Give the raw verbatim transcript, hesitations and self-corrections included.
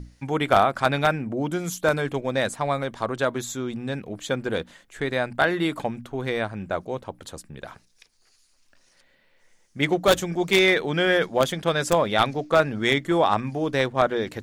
안보리가 가능한 모든 수단을 동원해 상황을 바로잡을 수 있는 옵션들을 최대한 빨리 검토해야 한다고 덧붙였습니다. 미국과 중국이 오늘 워싱턴에서 양국 간 외교 안보 대화를 개최했습니다.